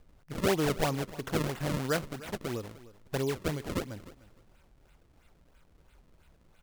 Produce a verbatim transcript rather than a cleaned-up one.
The folder upon which the colonel's hand rested shook a little, but it was from equipment.